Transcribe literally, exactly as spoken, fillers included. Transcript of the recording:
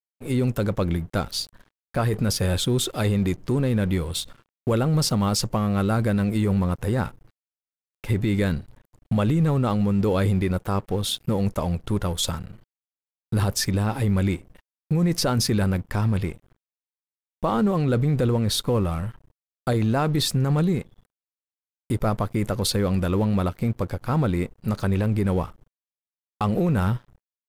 iyong tagapagligtas. Kahit na si Jesus ay hindi tunay na Diyos, walang masama sa pangangalaga ng iyong mga taya. Kaibigan, malinaw na ang mundo ay hindi natapos noong taong two thousand. Lahat sila ay mali, ngunit saan sila nagkamali? Paano ang labing dalawang scholar ay labis na mali? Ipapakita ko sa iyo ang dalawang malaking pagkakamali na kanilang ginawa. Ang una